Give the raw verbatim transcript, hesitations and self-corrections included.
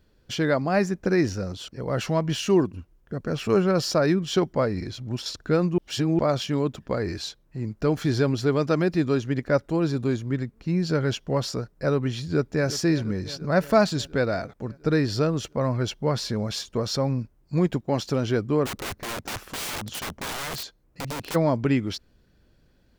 chega a mais de três anos. Eu acho um absurdo. A pessoa já saiu do seu país, buscando um passo em outro país. Então fizemos levantamento em dois mil e quatorze e dois mil e quinze, a resposta era obtida até há seis meses. Não é fácil esperar por três anos para uma resposta em uma situação muito constrangedora para quem está fora do seu país e que é um abrigo.